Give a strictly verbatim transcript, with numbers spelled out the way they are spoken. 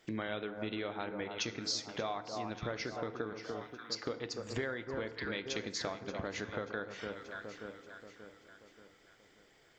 In my other video, how to make chicken stock in the pressure cooker. It's, it's very quick to make chicken stock in the pressure cooker.